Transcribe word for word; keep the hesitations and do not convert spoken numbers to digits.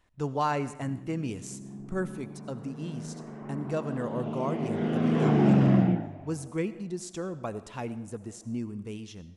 the wise Anthemius, prefect of the East and governor or guardian of the young people, was greatly disturbed by the tidings of this new invasion.